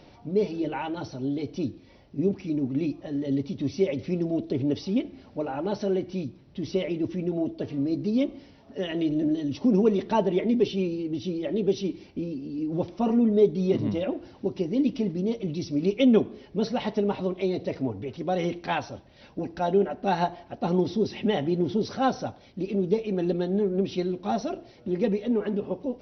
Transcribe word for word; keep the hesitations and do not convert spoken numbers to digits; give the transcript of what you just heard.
ما هي العناصر التي يمكن لي التي تساعد في نمو الطفل نفسيا والعناصر التي تساعد في نمو الطفل ماديا، يعني شكون هو اللي قادر يعني باش باش يعني باش يوفر له الماديات نتاعو، وكذلك البناء الجسمي، لانه مصلحه المحظوظ اين تكمن باعتباره قاصر، والقانون عطاها عطاه نصوص حماه بنصوص خاصه، لانه دائما لما نمشي للقاصر نلقى بانه عنده حقوق